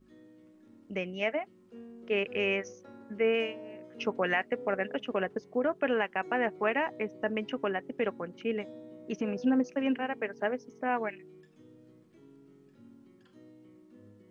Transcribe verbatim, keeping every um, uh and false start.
de nieve, que es de chocolate por dentro, chocolate oscuro, pero la capa de afuera es también chocolate, pero con chile. Y se me hizo una mezcla bien rara, pero sabes, sí estaba buena.